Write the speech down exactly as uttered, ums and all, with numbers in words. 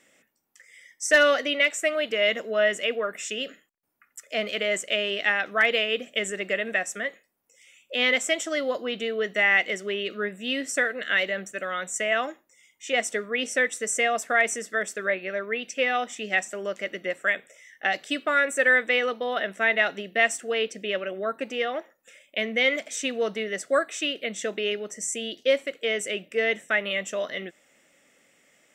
So the next thing we did was a worksheet, and it is a uh, Rite Aid, is it a good investment? And essentially what we do with that is we review certain items that are on sale. She has to research the sales prices versus the regular retail. She has to look at the different uh, coupons that are available and find out the best way to be able to work a deal. And then she will do this worksheet, and she'll be able to see if it is a good financial investment.